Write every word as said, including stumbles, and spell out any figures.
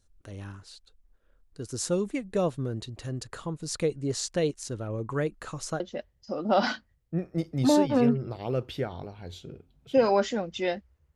they asked. Does the Soviet government intend to confiscate the estates of our great Cossack? 投的。你你你是已经拿了 P R 了还是？对，我是永居。